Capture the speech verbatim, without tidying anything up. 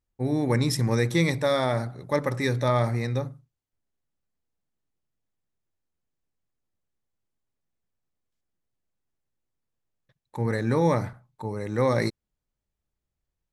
Uh, buenísimo. ¿De quién estaba, cuál partido estabas viendo? Cobreloa, Cobreloa.